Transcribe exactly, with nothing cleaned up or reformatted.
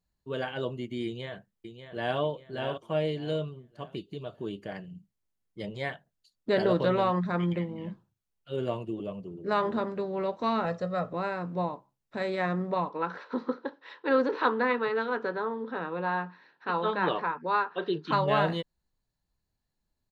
เวลาอารมณ์ดีๆเงี้ยแล้วแล้วค่อยเริ่มท็อปิกที่มาคุยกันอย่างเงี้ยเดี๋ยวแต่ละคนมันหนูจะลองทำดูเออลองดูลองดูลองทำดูแล้วก็อาจจะแบบว่าบอกพยายามบอกรักเขาไม่รู้จะทำได้ไหมแล้วก็อาจจะต้องหาเวลาหาไม่โอกาสต้องหรอกถามว่าเพราะจริงเขาอะ ๆแล้วเนี่ย